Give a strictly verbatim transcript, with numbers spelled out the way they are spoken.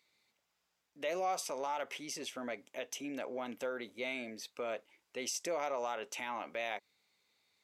they lost a lot of pieces from a, a team that won thirty games, but they still had a lot of talent back.